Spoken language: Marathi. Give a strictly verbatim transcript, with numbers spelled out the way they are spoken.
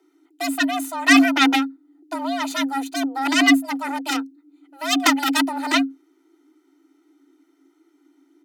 ते सगळे सोडा ना दादा. तुम्ही अशा गोष्टी बोलायलाच नको होत्या. वेळ लागला का तुम्हाला?